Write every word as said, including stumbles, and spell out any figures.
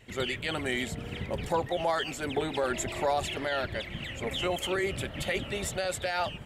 These are the enemies of purple martins and bluebirds across America. So feel free to take these nests out.